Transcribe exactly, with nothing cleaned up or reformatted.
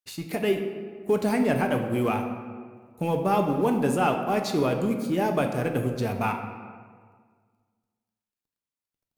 shi kaɗai ko ta hanyar haɗa gwiwa, kuma babu wanda za a ƙwacewa dukiya ba tare da hujja ba.